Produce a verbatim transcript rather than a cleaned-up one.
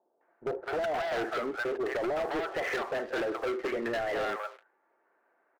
The Pilar Ocean is the largest shopping centre located in the island.